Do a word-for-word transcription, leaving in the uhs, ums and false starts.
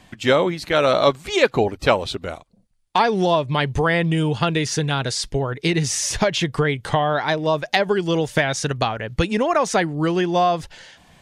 Joe, he's got a, a vehicle to tell us about. I love my brand new Hyundai Sonata Sport. It is such a great car. I love every little facet about it. But you know what else I really love?